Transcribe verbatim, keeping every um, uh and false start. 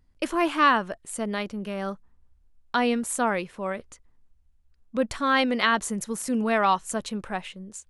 "If I have," said Nightingale, "I am sorry for it. But time and absence will soon wear off such impressions.